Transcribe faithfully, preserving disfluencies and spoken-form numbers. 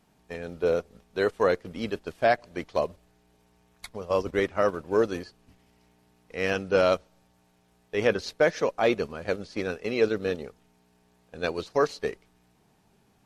and uh, therefore I could eat at the faculty club with all the great Harvard worthies. And uh, they had a special item I haven't seen on any other menu, and that was horse steak.